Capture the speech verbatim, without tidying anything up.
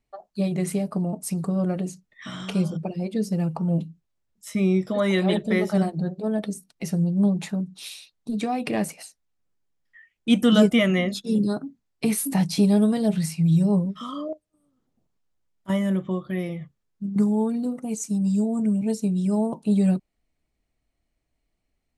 Y ahí decía como cinco dólares, que eso para ellos era como, Sí, como diez mil obviamente uno pesos. ganando en dólares, eso no es mucho. Y yo, ay, gracias. Y tú Y lo esta tienes. china, esta china no me la recibió. Ay, no lo puedo creer. No lo recibió, no lo recibió. Y yo era